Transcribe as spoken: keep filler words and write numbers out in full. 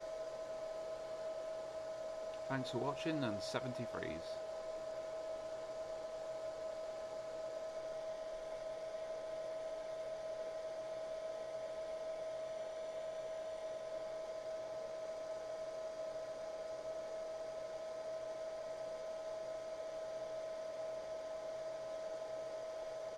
Thanks for watching, and seventy-threes.